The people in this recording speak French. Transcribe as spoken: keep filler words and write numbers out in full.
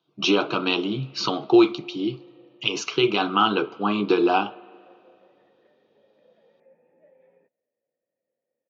Giacomelli, son coéquipier, inscrit également le point de la